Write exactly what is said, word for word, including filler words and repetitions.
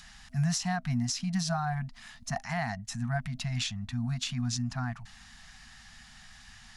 and this happiness he desired to add to the reputation to which he was entitled.